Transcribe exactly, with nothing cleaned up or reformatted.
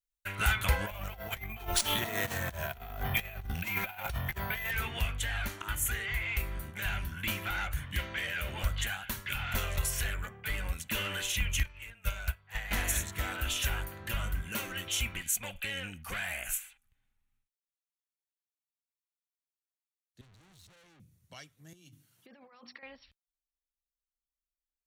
like a runaway moose, yeah. Yeah, Levi, you better watch out. I say that Levi, you better watch out. Cause the Sarah Palin's gonna shoot you in the ass. She's got a shotgun loaded, she been smoking grass. Did you say bite me? You're the world's greatest